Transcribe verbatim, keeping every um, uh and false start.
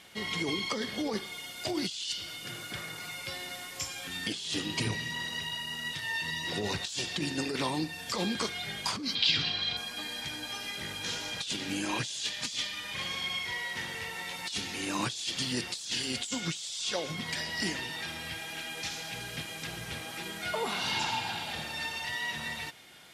了解我的鬼性，一生中我只对两个人感觉愧疚，一名是你，一名是你的妻子小太阳。